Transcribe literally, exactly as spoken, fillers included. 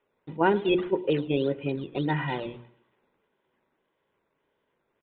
One beautiful evening with him in the hay.